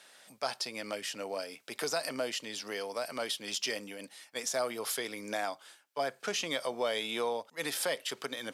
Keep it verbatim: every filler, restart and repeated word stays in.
batting emotion away, because that emotion is real, that emotion is genuine, and it's how you're feeling now. By pushing it away, you're in effect, you're putting it in a